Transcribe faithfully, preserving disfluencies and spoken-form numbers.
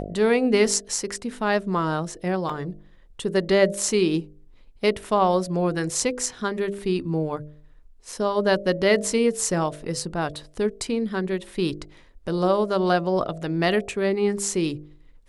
During this sixty-five miles airline to the Dead Sea, it falls more than six hundred feet more, so that the Dead Sea itself is about thirteen hundred feet below the level of the Mediterranean Sea,